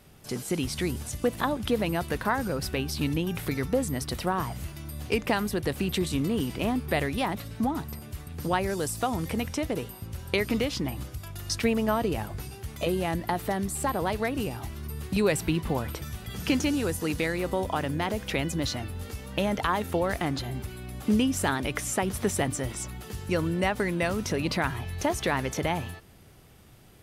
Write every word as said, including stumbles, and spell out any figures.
city streets without giving up the cargo space you need for your business to thrive. It comes with the features you need and, better yet, want. Wireless phone connectivity, air conditioning, streaming audio, A M F M satellite radio, U S B port, continuously variable automatic transmission, and I four engine. Nissan excites the senses. You'll never know till you try. Test drive it today.